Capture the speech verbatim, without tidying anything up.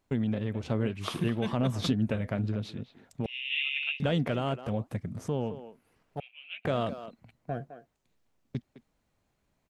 みんな英語喋れるし、英語話すしみたいな感じだし、もうラインかなって思ったけど、そうなんか、はい、